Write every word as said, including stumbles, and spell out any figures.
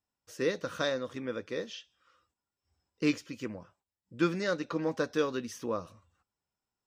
C'est Tachai Anochi Mevakesh. Et expliquez-moi. Devenez un des commentateurs de l'histoire.